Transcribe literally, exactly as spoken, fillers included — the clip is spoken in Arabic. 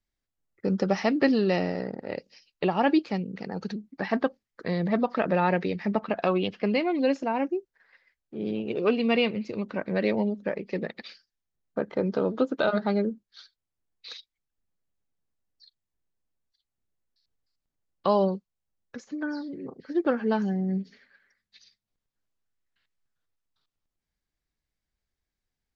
كنت بحب ال- العربي. كان كان انا كنت بحب بحب اقرا بالعربي، بحب اقرا قوي. فكان دايما مدرس العربي يقول لي مريم انت قومي اقراي، مريم قومي اقراي كده يعني. فكنت بتبسط قوي من الحاجه دي. اه بس ما ما كنتش بروح لها يعني.